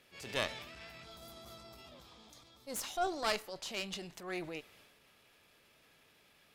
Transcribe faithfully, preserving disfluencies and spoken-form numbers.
today. His whole life will change in three weeks.